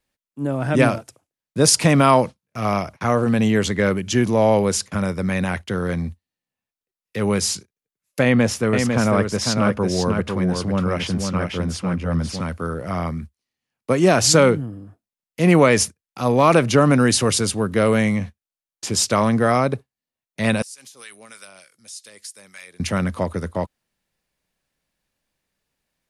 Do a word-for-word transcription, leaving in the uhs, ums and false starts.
No, I have yeah, not. This came out uh, however many years ago, but Jude Law was kind of the main actor, and it was famous. There was kind of like this sniper like war sniper between war this one between Russian this one sniper Russian and this one German sniper. Um, but yeah, so mm. anyways, a lot of German resources were going to Stalingrad, and essentially one of the mistakes they made in trying to conquer the Caucasus